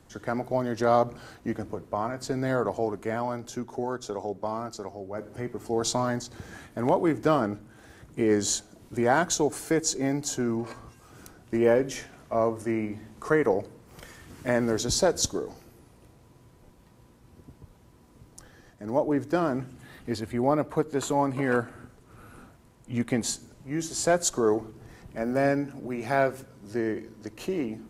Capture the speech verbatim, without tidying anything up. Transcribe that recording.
chemical on your job. You can put bonnets in there. It'll hold a gallon, two quarts. It'll hold bonnets. It'll hold wet paper floor signs. And what we've done is the axle fits into the edge of the cradle, and there's a set screw. And what we've done is if you want to put this on here, you can use the set screw, and then we have the, the key